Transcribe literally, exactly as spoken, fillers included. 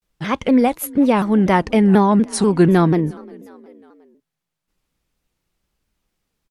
hat im letzten Jahrhundert enorm zugenommen.